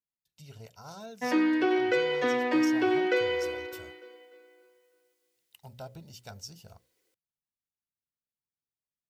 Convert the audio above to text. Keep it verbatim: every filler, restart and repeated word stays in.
die real sind und an die man sich besser halten sollte. Und da bin ich ganz sicher,